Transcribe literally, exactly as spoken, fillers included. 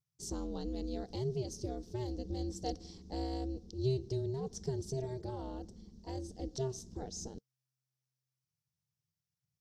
someone, when you're envious to your friend, it means that um, you do not consider God as a just person.